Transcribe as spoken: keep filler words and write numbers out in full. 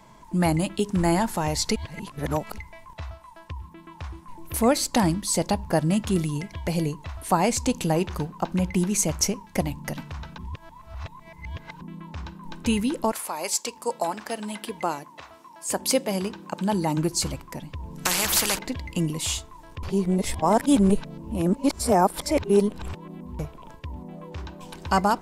मैंने एक नया fire stick rock first time setup करने के लिए पहले फायर स्टिक लाइट को अपने टीवी सेट से कनेक्ट करें। टीवी और फायर स्टिक को ऑन करने के बाद सबसे पहले अपना लैंग्वेज सिलेक्ट करें। I have selected English. अब आप